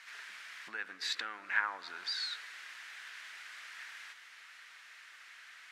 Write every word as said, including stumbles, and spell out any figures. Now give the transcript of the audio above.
live in stone houses.